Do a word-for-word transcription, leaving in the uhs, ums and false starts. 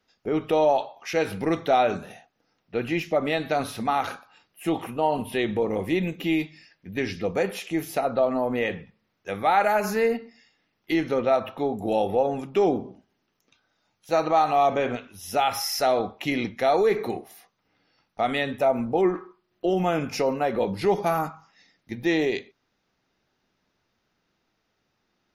Był to chrzest brutalny. Do dziś pamiętam smak cuchnącej borowinki, gdyż do beczki wsadzono mnie dwa razy i w dodatku głową w dół. Zadbano, abym zassał kilka łyków. Pamiętam ból umęczonego brzucha, gdy